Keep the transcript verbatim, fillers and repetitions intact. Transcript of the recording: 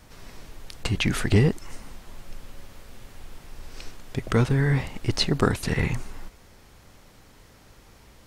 Did you forget? Big brother, it's your birthday.